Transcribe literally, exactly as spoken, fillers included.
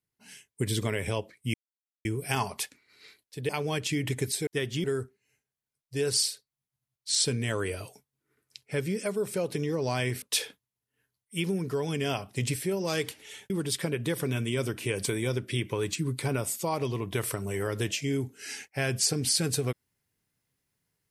which is going to help you, you out. Today, I want you to consider that you're this scenario. Have you ever felt in your life, even when growing up, did you feel like you were just kind of different than the other kids or the other people, that you were kind of thought a little differently, or that you had some sense of a